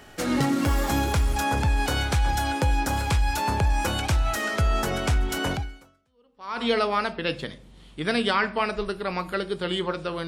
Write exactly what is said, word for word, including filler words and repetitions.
பாரியளவான பிரச்சனை. இதனை யாழ்ப்பாணத்தில் இருக்கிற மக்களுக்கு தெளிவுபடுத்த வேண்டும்.